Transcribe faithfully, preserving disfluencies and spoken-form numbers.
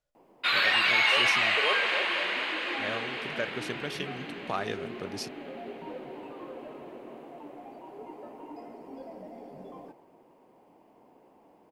É, assim, é um critério que eu sempre achei muito paia, velho, pra decidir.